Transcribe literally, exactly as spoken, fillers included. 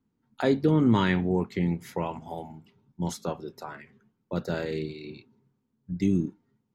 I don't mind working from home most of the time, but I do